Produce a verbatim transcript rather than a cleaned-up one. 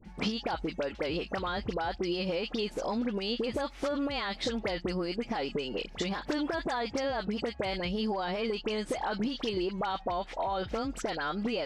भी काफी बढ़ गई है। कमाल की बात तो ये है कि इस उम्र में ये सब फिल्म में एक्शन करते हुए दिखाई देंगे। जी हाँ, फिल्म का टाइटल अभी तक तय नहीं हुआ है, लेकिन इसे अभी के लिए बाप ऑफ ऑल फिल्म्स का नाम दिया